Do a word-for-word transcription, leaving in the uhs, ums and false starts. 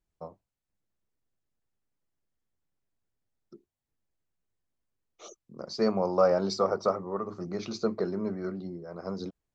اه. لا سيم والله، يعني لسه واحد صاحبي برضه في الجيش لسه مكلمني بيقول لي انا هنزل